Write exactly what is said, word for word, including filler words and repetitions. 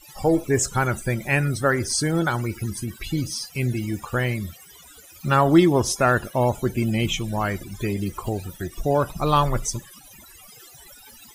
hope this kind of thing ends very soon and we can see peace in the Ukraine. Now we will start off with the nationwide daily COVID report along with some